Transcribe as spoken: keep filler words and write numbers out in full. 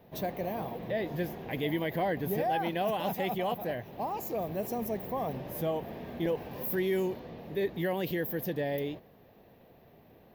check it out. Yeah, just I gave you my card. Just yeah. let me know. I'll take you up there. Awesome. That sounds like fun. So, you know, for you, th- you're only here for today.